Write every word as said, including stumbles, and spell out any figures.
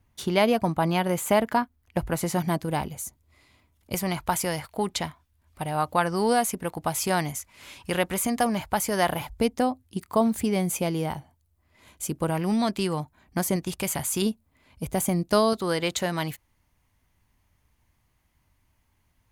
vigilar y acompañar de cerca los procesos naturales. Es un espacio de escucha para evacuar dudas y preocupaciones y representa un espacio de respeto y confidencialidad. Si por algún motivo no sentís que es así, estás en todo tu derecho de manifestar.